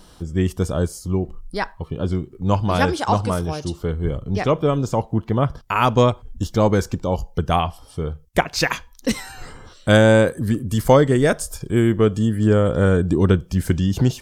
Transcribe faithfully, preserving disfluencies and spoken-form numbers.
sehe ich das als Lob. Ja. Also nochmal noch mal eine Stufe höher. Und ja. ich glaube, wir haben das auch gut gemacht. Aber ich glaube, es gibt auch Bedarf für Gotcha! äh, die Folge jetzt, über die wir, äh, die, oder die, für die ich mich